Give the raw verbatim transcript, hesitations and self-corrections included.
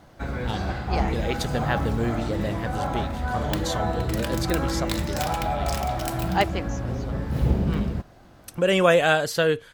Um, yeah. You know, each of them have the movie and then have this big kind of ensemble. It's going to be something different. I think so as well. Mm. But anyway, uh, so